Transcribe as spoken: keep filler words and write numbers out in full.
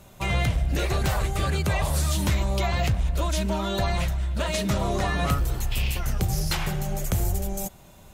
내가 너를 될 수 있게 노래 볼래 나의 노래